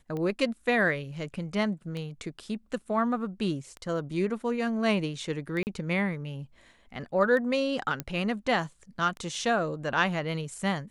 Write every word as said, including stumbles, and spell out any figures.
A wicked fairy had condemned me to keep the form of a beast till a beautiful young lady should agree to marry me, and ordered me, on pain of death, not to show that I had any sense.